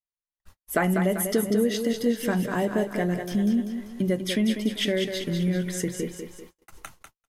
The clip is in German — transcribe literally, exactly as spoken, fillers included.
Seine letzte Ruhestätte fand Albert Gallatin in der Trinity Church in New York City.